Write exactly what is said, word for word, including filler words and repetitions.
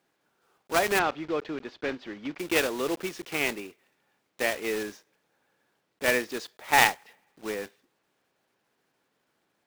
Right now, if you go to a dispensary, you can get a little piece of candy that is that is just packed with